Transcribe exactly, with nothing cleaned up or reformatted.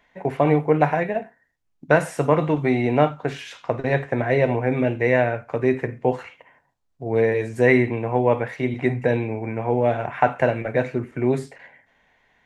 وفاني وكل حاجة، بس برضو بيناقش قضية اجتماعية مهمة اللي هي قضية البخل، وازاي ان هو بخيل جدا، وان هو حتى لما جات له الفلوس